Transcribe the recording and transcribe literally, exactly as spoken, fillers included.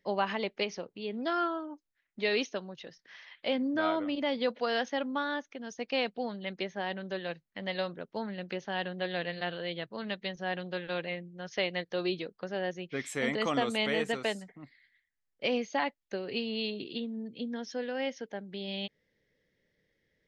o bájale peso. Y él, no, yo he visto muchos. Eh, no, Claro. mira, yo puedo hacer más, que no sé qué, pum, le empieza a dar un dolor en el hombro, pum, le empieza a dar un dolor en la rodilla, pum, le empieza a dar un dolor en, no sé, en el tobillo, cosas así. Se exceden Entonces con los también es pesos. depende. Exacto, y, y, y no solo eso, también